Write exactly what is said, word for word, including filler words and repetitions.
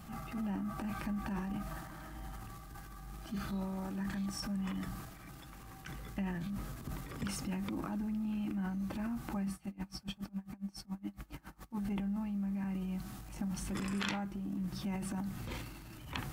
più lenta e cantare tipo la canzone eh, vi spiego, ad ogni mantra può essere associata una canzone, ovvero noi magari siamo stati abituati in chiesa